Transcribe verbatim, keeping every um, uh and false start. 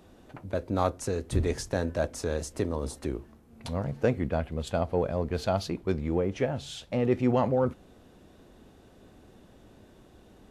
but not uh, to the extent that uh, stimulants do. All right, thank you, Doctor Moustapha El-Ghassassy with U H S. And if you want more information,